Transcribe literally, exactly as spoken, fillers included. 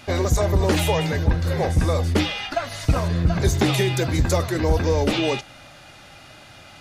And let's have a little fun, nigga. Come on, love. Let's go. It's the kid that be ducking all the awards.